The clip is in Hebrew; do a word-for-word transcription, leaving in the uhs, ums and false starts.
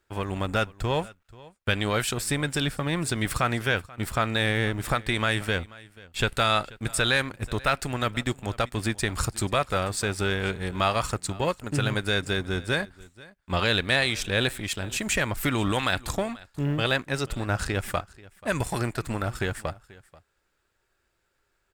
אבל הוא מדד טוב, ואני אוהב שעושים את זה לפעמים, זה מבחן עיוור, מבחן, מבחן טעימה עיוור. שאתה מצלם את אותה תמונה בדיוק מאותה פוזיציה עם חצובה, אתה עושה איזה מערך חצובות, מצלם את זה, את זה, את זה, את זה, מראה למאה איש, לאלף איש, לאנשים שהם אפילו לא מהתחום, אומר להם איזו תמונה הכי יפה. הם בוחרים את התמונה הכי יפה.